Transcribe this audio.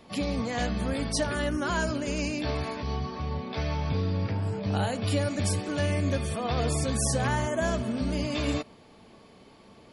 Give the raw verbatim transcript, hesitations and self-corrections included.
Every time I leave, I can't explain the force inside of me.